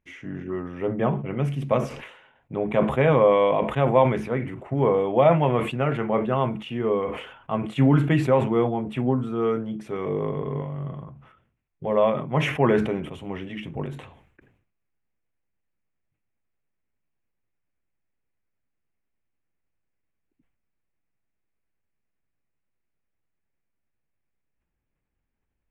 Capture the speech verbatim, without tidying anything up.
je- je- j'aime bien, j'aime bien ce qui se passe. Donc après, euh, après avoir, mais c'est vrai que du coup, euh, ouais, moi, ma finale, j'aimerais bien un petit, euh, un petit Wolves Pacers, ouais, ou un petit Wolves euh, Knicks. euh, voilà, moi je suis pour l'Est, hein, de toute façon, moi j'ai dit que j'étais pour l'Est.